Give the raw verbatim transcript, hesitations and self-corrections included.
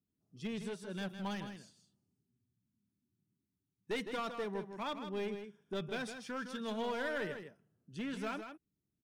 Jesus and F minus. They thought they were probably the best church in the whole area. Jesus, I'm